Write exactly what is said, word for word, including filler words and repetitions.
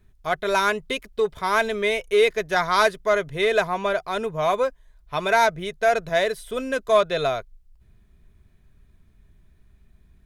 Atlantic तूफानमे एक जहाज पर भेल हमर अनुभव हमरा भीतर धरि सुन्न कऽ देलक।